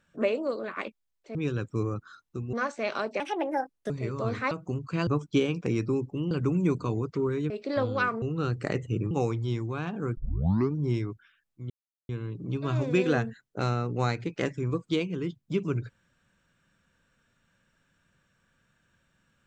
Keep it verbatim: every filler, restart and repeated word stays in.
bẻ ngược lại thì Giống như là vừa tôi muốn nó sẽ ở trạng thái bình thường. tôi Thì hiểu tôi rồi, thấy nó cũng khá là góc dáng, tại vì tôi cũng là đúng nhu cầu của tôi á, giống thì cái lưng của ừm, ông muốn, ơ, cải thiện ngồi nhiều quá rồi nướng nhiều. Nh nh nhưng mà hông biết là, ừm, ờ, ngoài cái cải thiện vóc dáng thì lý giúp mình